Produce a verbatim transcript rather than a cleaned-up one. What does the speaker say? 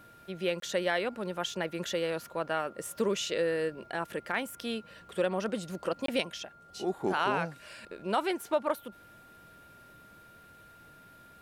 I większe jajo, ponieważ największe jajo składa struś y, afrykański, które może być dwukrotnie większe. Uhu, tak. No więc po prostu